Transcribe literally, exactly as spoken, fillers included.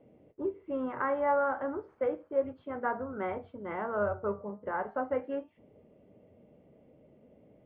Enfim, aí ela, eu não sei se ele tinha dado match nela, foi o contrário, só sei que